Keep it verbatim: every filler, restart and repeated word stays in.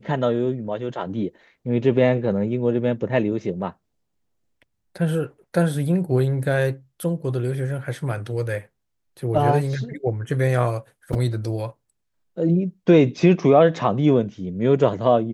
看到有羽毛球场地，因为这边可能英国这边不太流行吧。但是但是英国应该中国的留学生还是蛮多的诶，就我觉得啊，应该比是，我们这边要容易得多。呃，一对，其实主要是场地问题，没有找到一